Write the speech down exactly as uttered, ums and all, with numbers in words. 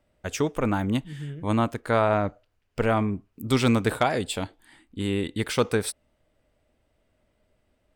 а чув принаймні, mm-hmm. вона така прям дуже надихаюча. І якщо ти